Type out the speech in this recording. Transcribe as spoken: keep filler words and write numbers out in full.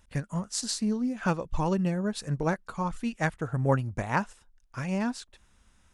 Can Aunt Cecilia have Apollinaris and black coffee after her morning bath? I asked.